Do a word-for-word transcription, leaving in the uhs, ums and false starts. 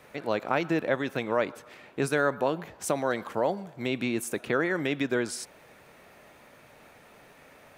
Like, I did everything right. Is there a bug somewhere in Chrome? Maybe it's the carrier. Maybe there's